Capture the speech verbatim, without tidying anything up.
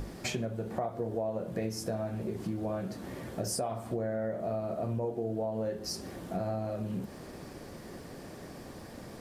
of the proper wallet based on if you want a software, uh, a mobile wallet, um,